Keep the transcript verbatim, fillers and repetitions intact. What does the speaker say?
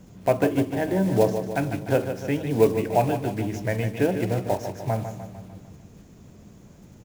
But the Italian was undeterred, saying he would be honoured to be his manager even for six months.